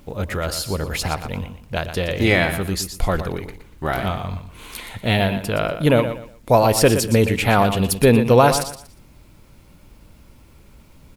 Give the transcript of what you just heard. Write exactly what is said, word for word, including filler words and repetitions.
address whatever's happening that day, yeah. for at least part of the week. Right. Um, and, uh, you know, while I said it's a major challenge, and it's been the last